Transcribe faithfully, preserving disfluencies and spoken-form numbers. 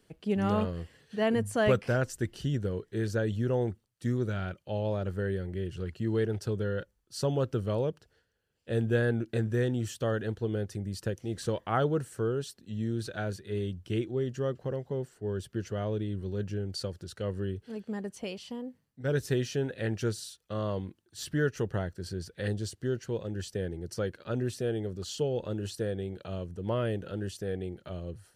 you know, no. then it's like. But that's the key, though, is that you don't do that all at a very young age. Like you wait until they're somewhat developed, and then and then you start implementing these techniques. So I would first use as a gateway drug, quote unquote, for spirituality, religion, self-discovery. Like meditation? Meditation and just um, spiritual practices and just spiritual understanding. It's like understanding of the soul, understanding of the mind, understanding of